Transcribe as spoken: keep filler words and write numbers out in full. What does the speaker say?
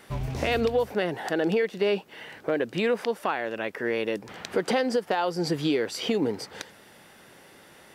Hey, I'm the Wolfman, and I'm here today around a beautiful fire that I created. For tens of thousands of years, humans